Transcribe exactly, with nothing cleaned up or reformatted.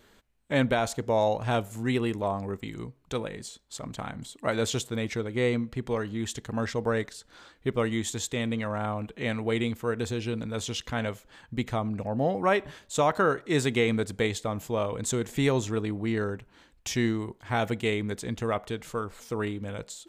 and basketball have really long review delays sometimes, right? That's just the nature of the game. People are used to commercial breaks. People are used to standing around and waiting for a decision, and that's just kind of become normal, right? Soccer is a game that's based on flow, and so it feels really weird to have a game that's interrupted for three minutes